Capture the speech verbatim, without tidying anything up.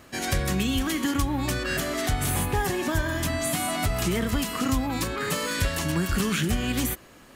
Милый друг, старый вальс, первый круг, мы кружились.